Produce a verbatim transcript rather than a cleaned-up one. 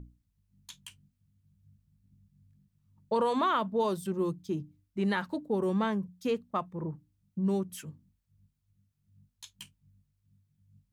Oroma abụọ zuru oke dị n'akụkụ oroma nke kwapụrụ n'otu.